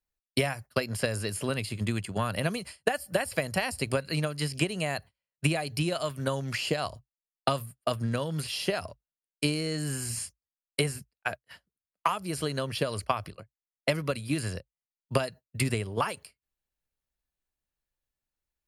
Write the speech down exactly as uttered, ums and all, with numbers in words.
Yeah, Clayton says it's Linux. You can do what you want. And I mean, that's that's fantastic. But, you know, just getting at the idea of GNOME shell, of of GNOME's shell is, is uh, obviously GNOME shell is popular. Everybody uses it. But do they like